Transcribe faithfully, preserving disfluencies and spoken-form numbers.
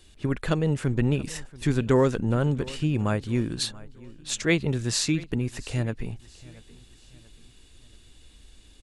He would come in from beneath, through the door that none but he might use, straight into the seat beneath the canopy.